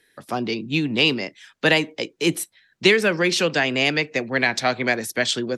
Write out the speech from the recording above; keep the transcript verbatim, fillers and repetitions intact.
or funding, you name it. But I, it's there's a racial dynamic that we're not talking about, especially with